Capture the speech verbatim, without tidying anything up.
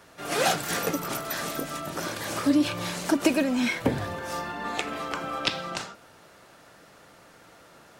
氷買ってくるね。